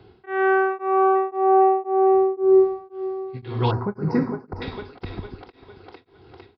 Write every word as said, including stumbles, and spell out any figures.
Really quickly too.